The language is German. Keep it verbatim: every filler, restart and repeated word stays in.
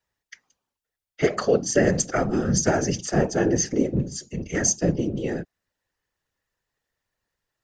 Heckroth selbst aber sah sich Zeit seines Lebens in erster Linie